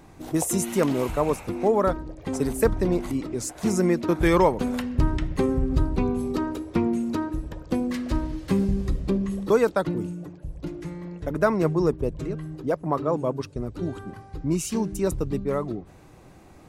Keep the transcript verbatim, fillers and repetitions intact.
Бессистемное руководство повара с рецептами и эскизами татуировок. Кто я такой? Когда мне было пять лет, я помогал бабушке на кухне, месил тесто для пирогов.